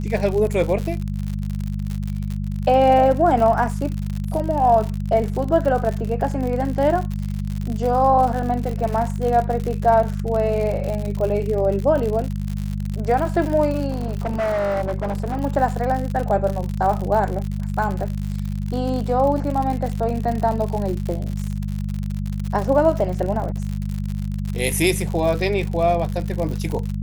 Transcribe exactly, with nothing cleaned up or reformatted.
¿Practicas algún otro deporte? Eh, bueno, así como el fútbol, que lo practiqué casi mi vida entera, yo realmente el que más llegué a practicar fue en el colegio el voleibol. Yo no soy muy como de conocerme mucho las reglas y tal cual, pero me gustaba jugarlo bastante. Y yo últimamente estoy intentando con el tenis. ¿Has jugado tenis alguna vez? Eh, sí, sí he jugado tenis, jugaba bastante cuando chico.